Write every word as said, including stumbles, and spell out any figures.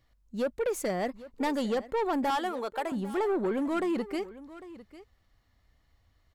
எப்படி சார், நாங்க எப்போ வந்தாலும் உங்க கடை இவ்வளவு ஒழுங்கோட இருக்கு?